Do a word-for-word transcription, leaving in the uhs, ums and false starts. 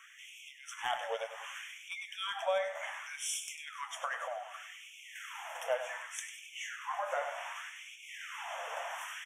He isn't happy with it. He can act like this, you know, it's pretty cool. As you can see. One more time.